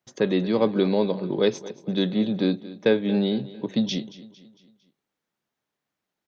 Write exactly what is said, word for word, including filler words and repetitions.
Installé durablement dans l'ouest de l'île de Taveuni aux Fidji.